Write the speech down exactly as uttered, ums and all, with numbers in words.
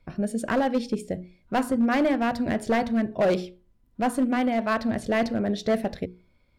machen. Das ist das Allerwichtigste. Was sind meine Erwartungen als Leitung an euch? Was sind meine Erwartungen als Leitung an meine Stellvertreter?